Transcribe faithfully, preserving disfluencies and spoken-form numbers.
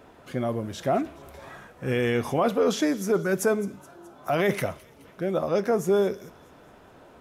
בחינה במשכן. חומש בראשית זה בעצם הרקע, כן? הרקע זה